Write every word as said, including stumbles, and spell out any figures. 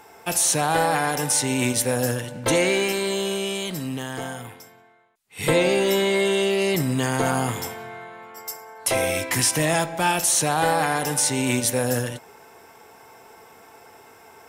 outside and seize the day now. Hey now, take a step outside and seize the